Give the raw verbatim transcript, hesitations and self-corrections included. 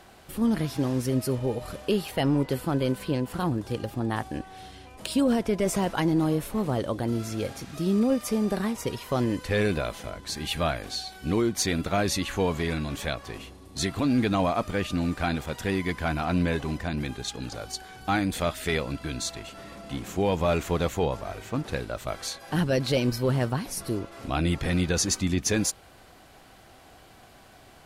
Wohnrechnungen sind so hoch. Ich vermute von den vielen Frauentelefonaten. Q hatte deshalb eine neue Vorwahl organisiert. Die null zehn dreißig von... Teldafax, ich weiß. null zehn dreißig vorwählen und fertig. Sekundengenaue Abrechnung, keine Verträge, keine Anmeldung, kein Mindestumsatz. Einfach, fair und günstig. Die Vorwahl vor der Vorwahl von Teldafax. Aber James, woher weißt du? Moneypenny, das ist die Lizenz...